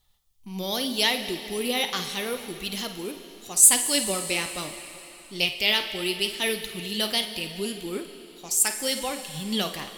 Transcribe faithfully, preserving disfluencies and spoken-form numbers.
মই ইয়াৰ দুপৰীয়াৰ আহাৰৰ সুবিধাবোৰ সঁচাকৈ বৰ বেয়া পাওঁ। লেতেৰা পৰিৱেশ আৰু ধূলি লগা টেবুলবোৰ সঁচাকৈ বৰ ঘিণ লগা।